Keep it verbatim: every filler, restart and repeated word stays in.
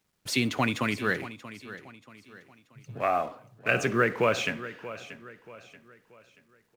in twenty twenty-three? Wow, that's a great question. Great question. Great question. Great question.